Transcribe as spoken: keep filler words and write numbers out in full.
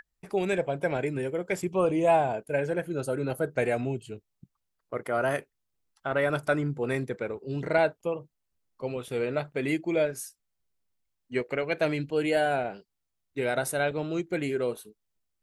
Es como un elefante marino. Yo creo que sí podría traerse el espinosaurio y no afectaría mucho. Porque ahora, ahora ya no es tan imponente, pero un raptor, como se ve en las películas, yo creo que también podría llegar a ser algo muy peligroso.